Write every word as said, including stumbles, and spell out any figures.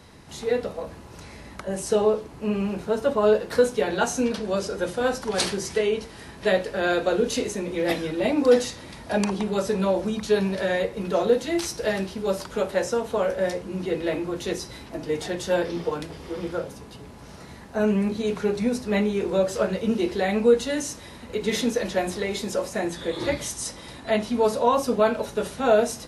So, um, first of all, Christian Lassen, who was the first one to state that uh, Baluchi is an Iranian language. Um, he was a Norwegian uh, Indologist, and he was professor for uh, Indian languages and literature in Bonn University. Um, he produced many works on Indic languages, editions and translations of Sanskrit texts, and he was also one of the first